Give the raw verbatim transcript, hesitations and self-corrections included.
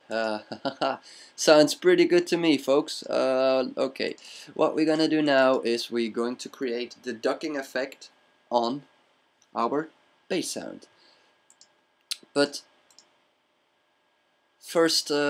Uh, sounds pretty good to me, folks. Uh, okay, what we're gonna do now is we're going to create the ducking effect on our bass sound. But first, uh,